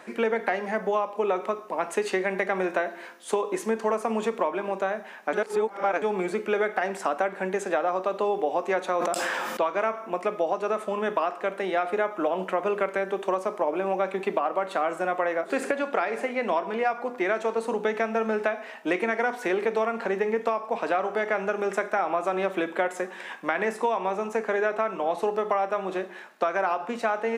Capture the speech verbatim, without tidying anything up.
Playback time है वो आपको लगभग पाँच से छः घंटे का मिलता है। सो इसमें थोड़ा सा मुझे प्रॉब्लम होता है। अगर जो म्यूज़िक प्लेबैक टाइम सात आठ घंटे से ज़्यादा होता तो बहुत ही अच्छा होता। तो अगर आप मतलब बहुत ज़्यादा फ़ोन में बात करते हैं या फिर आप लॉन्ग ट्रैवल करते हैं तो थोड़ा सा प्रॉब्लम होगा, क्योंकि बार बार चार्ज देना पड़ेगा। तो इसका जो प्राइस है ये नॉर्मली आपको तेरह चौदह सौ रुपये के अंदर मिलता है, लेकिन अगर आप सेल के दौरान खरीदेंगे तो आपको हज़ार रुपये के अंदर मिल सकता है अमेजन या फ्लिपकार्ट से। मैंने इसको अमेजन से खरीदा था, नौ सौ रुपये पड़ा था मुझे। तो अगर आप भी चाहते हैं